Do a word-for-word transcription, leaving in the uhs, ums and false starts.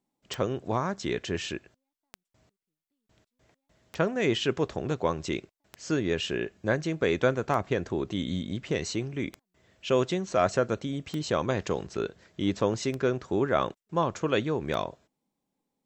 成瓦解之势。城内是不同的光景。四月时，南京北端的大片土地已一片新绿，守军撒下的第一批小麦种子已从新耕土壤冒出了幼苗。